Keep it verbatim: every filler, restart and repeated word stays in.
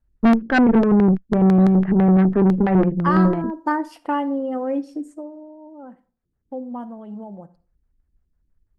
三日目にしてね、食べまくりたいですね。ああ、確かに美味しそう。ほんまの芋餅。